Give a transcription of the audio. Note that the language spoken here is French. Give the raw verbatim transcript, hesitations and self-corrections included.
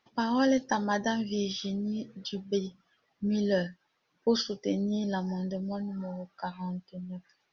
La parole est à Madame Virginie Duby-Muller, pour soutenir l'amendement numéro quarante-neuf.